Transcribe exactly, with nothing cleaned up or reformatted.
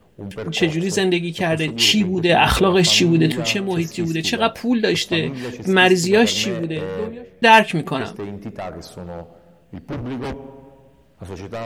چجوری زندگی کرده، چی بوده، اخلاقش چی بوده، تو چه محیطی بوده، چقدر پول داشته، مریضیاش چی بوده، درک میکنم.